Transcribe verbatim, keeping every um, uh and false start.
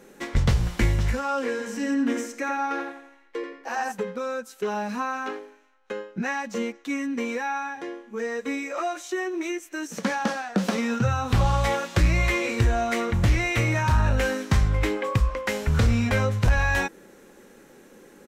Colors in the sky as the birds fly high. Magic in the eye where the ocean meets the sky. Feel the heartbeat of the island. Clean up.